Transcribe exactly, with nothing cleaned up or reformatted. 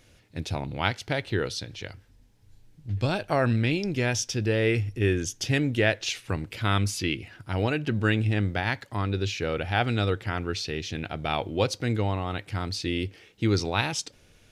and tell them Wax Pack Hero sent you. But our main guest today is Tim Getch from COMC. I wanted to bring him back onto the show to have another conversation about what's been going on at COMC. He was last